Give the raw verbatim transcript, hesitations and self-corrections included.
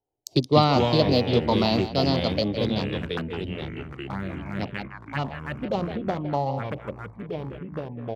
คิดวคิด่าว่า เทียบใน performance ก็น่าจะเป็น performance ก็นเช่นน่าั้น จะเป็นเช่นนั้น ใช่ ๆ ครับ ครับ ครับ อ่า พี่แบม พี่แบมมอง ถ้าเกิด พี่แบม พี่แบมมอง